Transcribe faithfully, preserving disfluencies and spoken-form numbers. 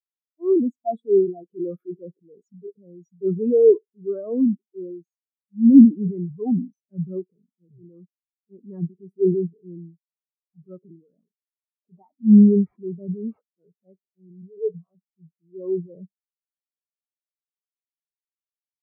and especially like, you know, ridiculous, because the real world is maybe even homes are broken, like, you know, right now, because we live in a broken world. So that means nobody's perfect, and you would have to deal with